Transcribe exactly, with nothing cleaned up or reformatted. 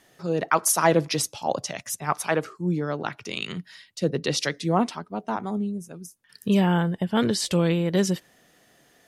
outside of just politics and outside of who you're electing to the district. Do you want to talk about that, Melanie? That was- yeah, I found a story. It is a